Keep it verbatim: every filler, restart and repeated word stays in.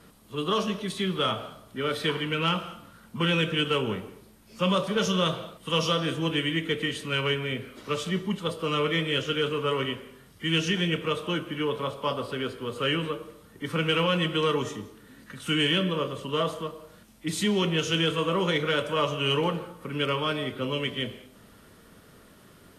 Железнодорожники всегда и во все времена были на передовой. Самоотверженно сражались в годы Великой Отечественной войны, прошли путь восстановления железной дороги, пережили непростой период распада Советского Союза и формирования Беларуси как суверенного государства. И сегодня железная дорога играет важную роль в формировании экономики